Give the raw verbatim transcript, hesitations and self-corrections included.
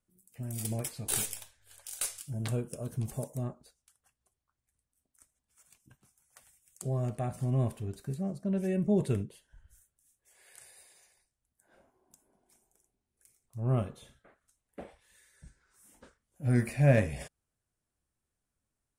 playing with the mic socket, and hope that I can pop that wire back on afterwards, because that's going to be important. All right. Okay.